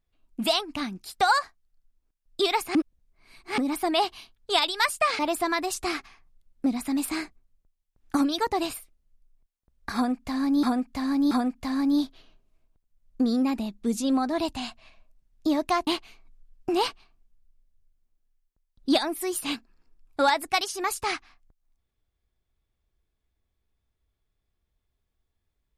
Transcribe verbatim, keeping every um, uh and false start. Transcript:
全巻祈祷。ゆらさん、村雨、やりました。お疲れ様でした。村雨さん、お見事です。本当に本当に本当に、みんなで無事戻れて、よかった。ね。四推薦、お預かりしました。